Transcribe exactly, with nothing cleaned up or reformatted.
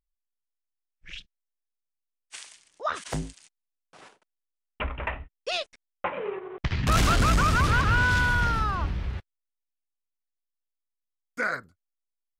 Dead.